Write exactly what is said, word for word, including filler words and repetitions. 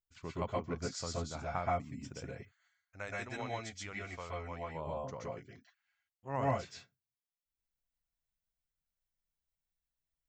through a couple of exercises I have for you today. And I, and I didn't want you to be on your phone while you are driving. Right.